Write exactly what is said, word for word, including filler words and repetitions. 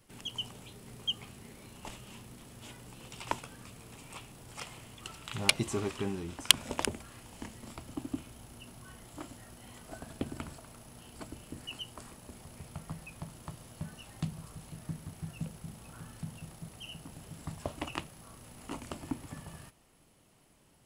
那一直会跟着一直。